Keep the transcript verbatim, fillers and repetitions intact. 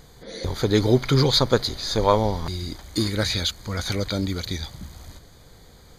On fait des groupes toujours sympathiques, c'est vraiment... Y, y gracias por hacerlo tan divertido.